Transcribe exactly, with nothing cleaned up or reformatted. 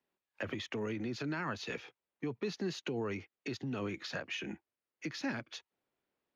Every story needs a narrative. Your business story is no exception. Except